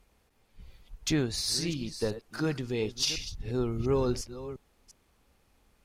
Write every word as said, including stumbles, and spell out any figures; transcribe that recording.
To see the good witch who rules